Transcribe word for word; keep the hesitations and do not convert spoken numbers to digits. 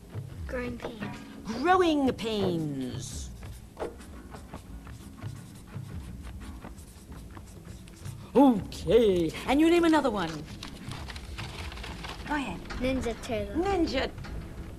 Growing pains. Growing pains. Okay, and you name another one. Go ahead. Ninja Turtle. Ninja